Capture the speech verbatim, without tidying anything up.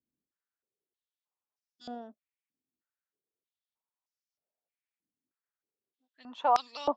إمم. إن شاء الله.